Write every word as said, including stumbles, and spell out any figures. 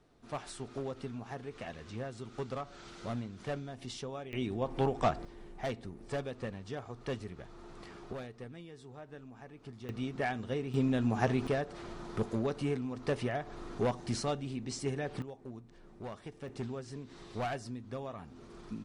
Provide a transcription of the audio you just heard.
فحص قوة المحرك على جهاز القدرة ومن ثم في الشوارع والطرقات، حيث ثبت نجاح التجربة. ويتميز هذا المحرك الجديد عن غيره من المحركات بقوته المرتفعة واقتصاده باستهلاك الوقود وخفة الوزن وعزم الدوران.